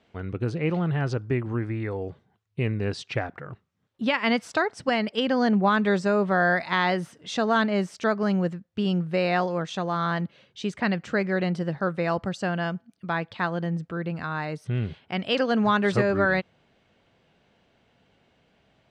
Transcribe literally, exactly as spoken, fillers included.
because Adolin has a big reveal in this chapter. Yeah, and it starts when Adolin wanders over as Shallan is struggling with being Veil or Shallan. She's kind of triggered into the, her Veil persona by Kaladin's brooding eyes. Hmm. And Adolin wanders so over and